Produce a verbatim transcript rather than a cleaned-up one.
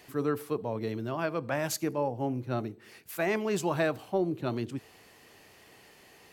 for their football game, and they'll have a basketball homecoming. Families will have homecomings.